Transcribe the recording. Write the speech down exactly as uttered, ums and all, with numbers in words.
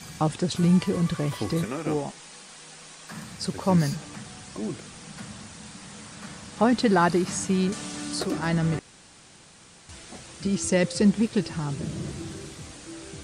auf das linke und rechte Ohr zu kommen. Gut. Heute lade ich Sie zu einer Methode, die ich selbst entwickelt habe.